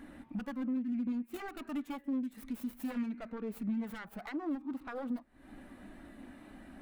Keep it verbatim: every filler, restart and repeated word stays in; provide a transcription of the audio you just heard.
вот это вот миндалевидное тело, которое часть лимбической системы, или которое сигнализация, оно у мозгу расположено